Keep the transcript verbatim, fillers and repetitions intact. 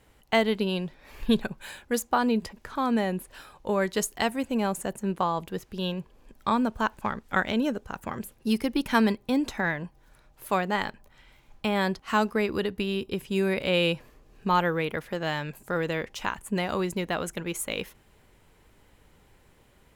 editing, you know, responding to comments, or just everything else that's involved with being on the platform or any of the platforms. You could become an intern for them. And how great would it be if you were a moderator for them for their chats and they always knew that was going to be safe?